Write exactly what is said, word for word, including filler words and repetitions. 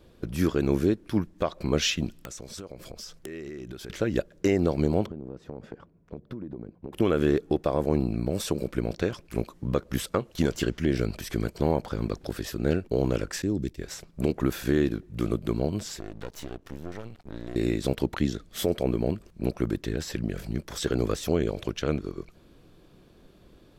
dû rénover tout le parc machine ascenseur en France. Et de cette là, il y a énormément de rénovations à faire dans tous les domaines. Donc nous, on avait auparavant une mention complémentaire, donc bac plus un, qui n'attirait plus les jeunes, puisque maintenant, après un bac professionnel, on a l'accès au B T S. Donc le fait de notre demande, c'est d'attirer plus de jeunes. Les entreprises sont en demande, donc le B T S est le bienvenu pour ces rénovations et entretien de